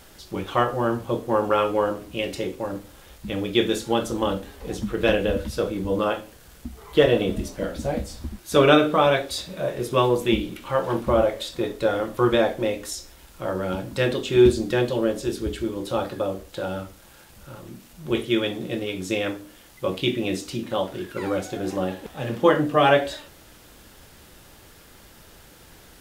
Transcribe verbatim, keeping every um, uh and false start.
with heartworm, hookworm, roundworm, and tapeworm. And we give this once a month as preventative, so he will not get any of these parasites. So another product, uh, as well as the heartworm product that uh, Virbac makes, are uh, dental chews and dental rinses, which we will talk about uh, um, with you in, in the exam, about keeping his teeth healthy for the rest of his life. An important product